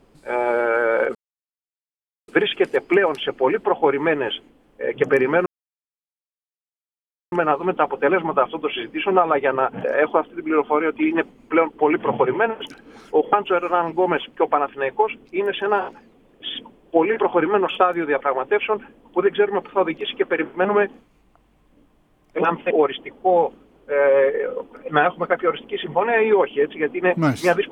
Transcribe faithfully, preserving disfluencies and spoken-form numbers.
ε, βρίσκεται πλέον σε πολύ προχωρημένες ε, και περιμένουμε να δούμε τα αποτελέσματα αυτών των συζητήσεων, αλλά για να έχω αυτή την πληροφορία ότι είναι πλέον πολύ προχωρημένες, ο Χουάντσο Ερνάν Γκόμες και ο Παναθηναϊκός είναι σε ένα πολύ προχωρημένο στάδιο διαπραγματεύσεων που δεν ξέρουμε πού θα οδηγήσει και περιμένουμε ένα οριστικό, ε, να έχουμε κάποια οριστική συμφωνία ή όχι, έτσι, γιατί είναι Μάλιστα. μια δύσκολη